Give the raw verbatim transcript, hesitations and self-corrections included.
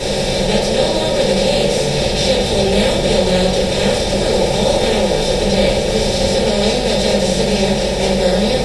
That's no longer the case. Ships will now be allowed to pass through all hours of the day. This is Susan Rowling, City and Birmingham.